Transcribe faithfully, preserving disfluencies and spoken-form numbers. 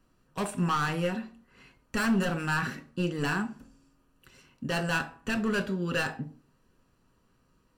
Hofmeier, Tandernach Illa, dalla tabulatura